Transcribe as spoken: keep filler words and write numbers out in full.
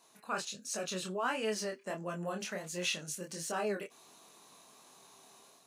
Questions such as, why is it that when one transitions, the desired